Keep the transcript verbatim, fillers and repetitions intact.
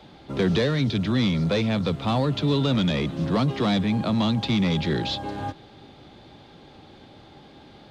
They're daring to dream they have the power to eliminate drunk driving among teenagers.